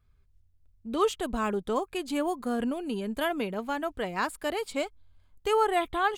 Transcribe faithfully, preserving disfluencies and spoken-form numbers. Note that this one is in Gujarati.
દુષ્ટ ભાડૂતો કે જેઓ ઘરનું નિયંત્રણ મેળવવાનો પ્રયાસ કરે છે, તેઓ રહેઠાણ